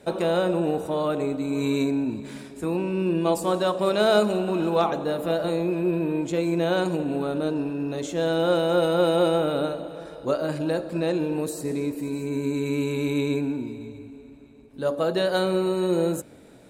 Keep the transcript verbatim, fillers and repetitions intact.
كانوا خالدين ثم صدقناهم الوعد فأنجيناهم ومن نشاء وأهلكنا المسرفين. لقد أنزل